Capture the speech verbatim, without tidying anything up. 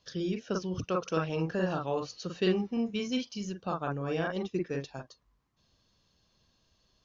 Brief versucht Doktor Henkel herauszufinden, wie sich diese Paranoia entwickelt hat.